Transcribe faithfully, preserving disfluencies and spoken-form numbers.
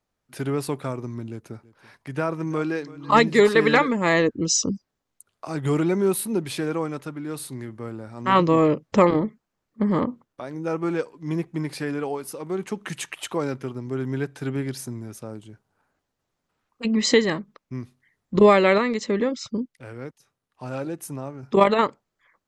Tribe sokardım milleti. Giderdim böyle Ha minicik görülebilen şeyleri. mi hayal etmişsin? Aa, görülemiyorsun da bir şeyleri oynatabiliyorsun gibi böyle, Ha anladın mı? doğru. Tamam. Aha. Ben gider böyle minik minik şeyleri oy- böyle çok küçük küçük oynatırdım. Böyle millet tribe girsin diye sadece. Peki bir şey diyeceğim. Hı. Duvarlardan geçebiliyor musun? Evet. Hayal etsin abi. Duvardan